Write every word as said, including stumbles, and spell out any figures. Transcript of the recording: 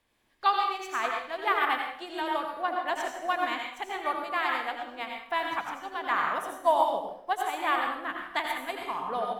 ก็ไม่ได้ใช้แล้วยาอะไรกินแล้วลดอ้วนแล้วฉันอ้วนไหมฉันยังลดไม่ได้เลยแล้วทำไงแฟนคลับฉันก็มาด่าว่าฉันโกหกว่าใช้ยาลดน้ำหนักแต่ฉันไม่ผอมลง